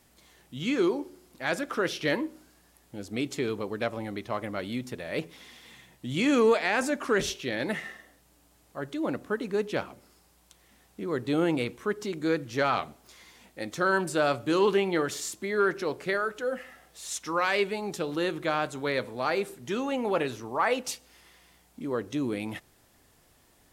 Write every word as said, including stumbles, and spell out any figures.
You, as a Christian, it was me too, but we're definitely going to be talking about you today. You, as a Christian, are doing a pretty good job. You are doing a pretty good job in terms of building your spiritual character, striving to live God's way of life, doing what is right. You are doing